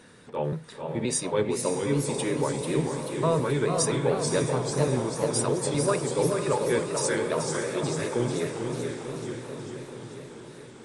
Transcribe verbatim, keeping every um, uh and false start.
於是為活動標誌住圍繞阿米尼死亡引發生活首次威脅到希臘嘅石油專業工業。